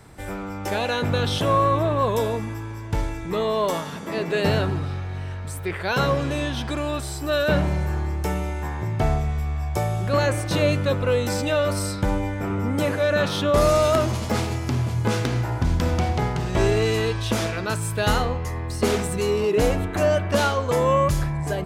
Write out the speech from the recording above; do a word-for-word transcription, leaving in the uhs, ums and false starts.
Карандашом, но Эдем вздыхал лишь грустно. Глаз чей-то произнес нехорошо. Вечер настал, всех зверей в каталог